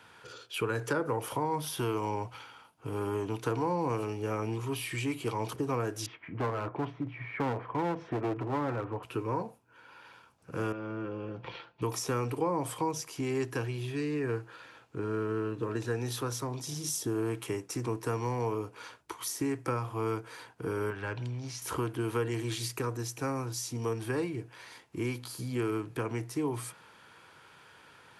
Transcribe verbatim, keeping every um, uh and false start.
Sur la table en France, heu, en heu, notamment, heu, il y a un nouveau sujet qui est rentré dans la discu dans la constitution en France, c'est le droit à l'avortement. Heu, donc c'est un droit en France qui est arrivé, heu heu, dans les années soixante-dix, heu, qui a été notamment, heu, poussé par, heu heu, la ministre de Valéry Giscard d'Estaing, Simone Veil, et qui, heu, permettait aux f